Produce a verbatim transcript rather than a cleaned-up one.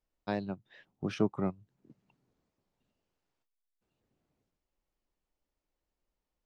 العالم. وشكرا.